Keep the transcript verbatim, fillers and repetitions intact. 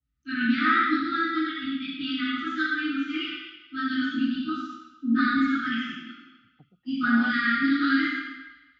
Pero ya no te das cuenta que te que la cosa se va poniendo seria cuando los críticos van desapareciendo. Y cuando Ah, la no, a veces